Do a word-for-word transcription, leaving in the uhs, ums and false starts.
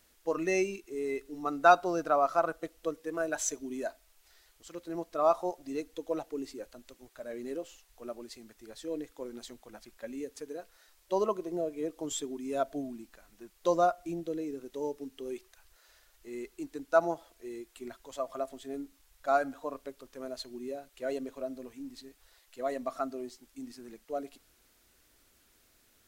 por ley eh, un mandato de trabajar respecto al tema de la seguridad. Nosotros tenemos trabajo directo con las policías, tanto con carabineros, con la Policía de Investigaciones, coordinación con la Fiscalía, etcétera. Todo lo que tenga que ver con seguridad pública, de toda índole y desde todo punto de vista. Eh, intentamos eh, que las cosas ojalá funcionen cada vez mejor respecto al tema de la seguridad, que vayan mejorando los índices, que vayan bajando los índices delictuales, que